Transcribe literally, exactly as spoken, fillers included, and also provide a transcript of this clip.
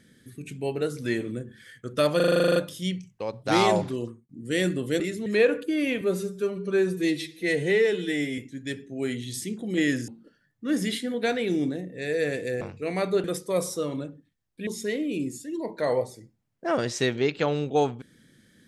do futebol brasileiro, né? Eu tava aqui Total. vendo, vendo, vendo. Primeiro que você tem um presidente que é reeleito e depois de cinco meses não existe em lugar nenhum, né? É, é, é uma dor da situação, né? Sem, sem local, assim. Não, você vê que é um governo